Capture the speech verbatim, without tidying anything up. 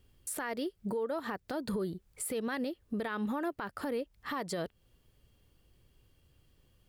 ସାରି ଗୋଡ଼ ହାତ ଧୋଇ ସେମାନେ ବ୍ରାହ୍ମଣ ପାଖରେ ହାଜର।